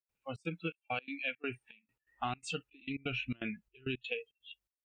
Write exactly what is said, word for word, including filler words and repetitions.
for simplifying everything, answered the Englishman, irritated.